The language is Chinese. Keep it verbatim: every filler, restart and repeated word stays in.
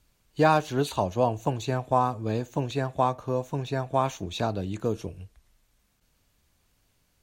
压枝草状凤仙花为凤仙花科凤仙花属下的一个种。